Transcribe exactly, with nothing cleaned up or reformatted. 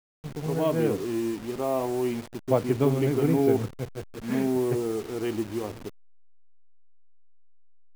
Probabil era o instituție publică nu, nu religioasă.